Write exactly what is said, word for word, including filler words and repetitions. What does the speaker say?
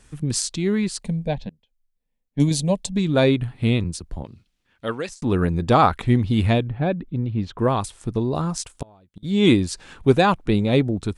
of mysterious combatant, who was not to be laid hands upon, a wrestler in the dark whom he had had in his grasp for the last five years, without being able to